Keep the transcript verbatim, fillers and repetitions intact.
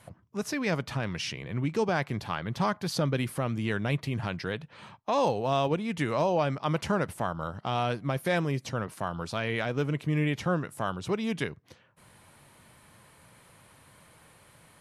let's say we have a time machine and we go back in time and talk to somebody from the year nineteen hundred. Oh, uh, what do you do? Oh, I'm I'm a turnip farmer. Uh, my family is turnip farmers. I, I live in a community of turnip farmers. What do you do?